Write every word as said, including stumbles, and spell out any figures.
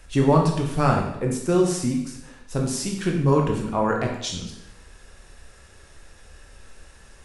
She wanted to find, and still seeks, some secret motive in our actions.